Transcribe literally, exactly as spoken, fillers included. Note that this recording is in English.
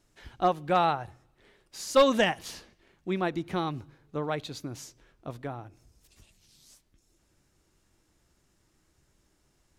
of God, so that we might become the righteousness of God.